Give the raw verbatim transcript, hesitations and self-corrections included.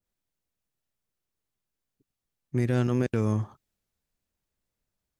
Mira, no me lo,